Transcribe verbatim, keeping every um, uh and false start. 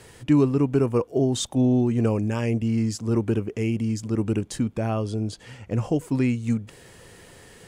do a little bit of an old school, you know, nineties, little bit of eighties, little bit of two thousands, and hopefully you